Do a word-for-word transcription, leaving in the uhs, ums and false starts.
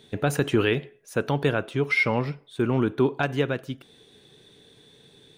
n'est pas saturée, sa température change selon le taux adiabatique.